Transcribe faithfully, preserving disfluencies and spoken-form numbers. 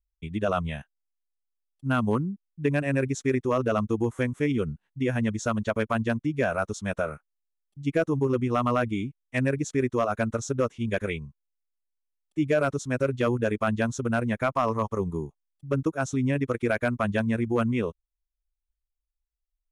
di dalamnya. Namun, dengan energi spiritual dalam tubuh Feng Feiyun, dia hanya bisa mencapai panjang tiga ratus meter. Jika tumbuh lebih lama lagi, energi spiritual akan tersedot hingga kering. tiga ratus meter jauh dari panjang sebenarnya kapal roh perunggu. Bentuk aslinya diperkirakan panjangnya ribuan mil.